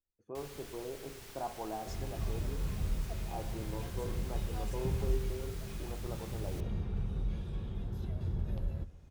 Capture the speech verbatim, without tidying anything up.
Eso se puede extrapolar de la serie a que no, todo, a que no todo puede ser una sola cosa en la vida.